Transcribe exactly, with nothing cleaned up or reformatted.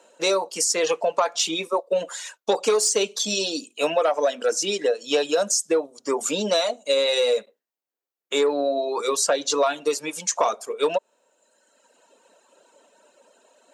entendeu? Que seja compatível com... Porque eu sei que eu morava lá em Brasília, e aí antes de eu, de eu vir, né, é, eu, eu saí de lá em dois mil e vinte e quatro. Eu